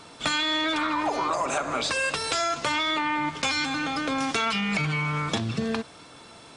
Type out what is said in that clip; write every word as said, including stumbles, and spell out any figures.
Oh, Lord have mercy.